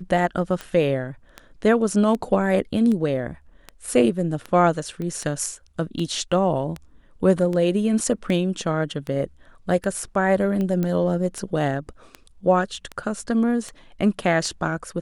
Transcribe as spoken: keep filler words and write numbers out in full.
that of a fair. There was no quiet anywhere, save in the farthest recess of each stall, where the lady in supreme charge of it, like a spider in the middle of its web, watched customers and cash box with